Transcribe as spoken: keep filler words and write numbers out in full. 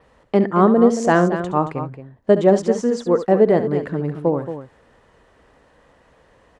An ominous sound of talking. The justices were evidently coming forth.